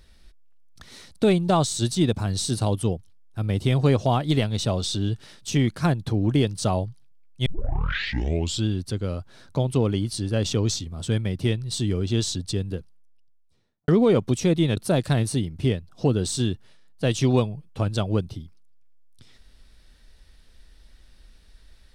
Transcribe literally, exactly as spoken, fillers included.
对应到实际的盘势操作，啊，每天会花一两个小时去看图练招。因为时候是这个工作离职在休息嘛，所以每天是有一些时间的。如果有不确定的，再看一次影片，或者是再去问团长问题。